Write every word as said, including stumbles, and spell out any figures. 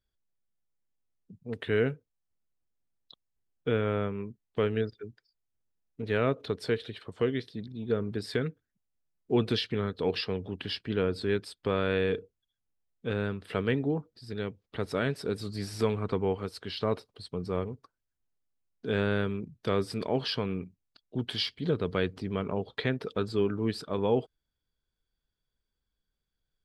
Okay. Ähm, bei mir sind, ja, tatsächlich verfolge ich die Liga ein bisschen. Und es spielen halt auch schon gute Spieler. Also jetzt bei ähm, Flamengo, die sind ja Platz eins. Also die Saison hat aber auch erst gestartet, muss man sagen. Ähm, da sind auch schon gute Spieler dabei, die man auch kennt. Also Luis Araujo